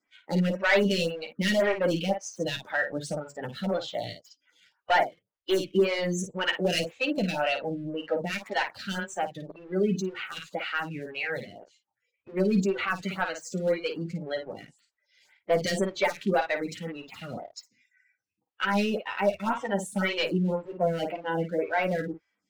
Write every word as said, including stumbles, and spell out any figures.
And with writing, not everybody gets to that part where someone's going to publish it. But it is, when I, when I think about it, when we go back to that concept of you really do have to have your narrative. You really do have to have a story that you can live with, that doesn't jack you up every time you tell it. I I often assign it, even when people are like, I'm not a great writer,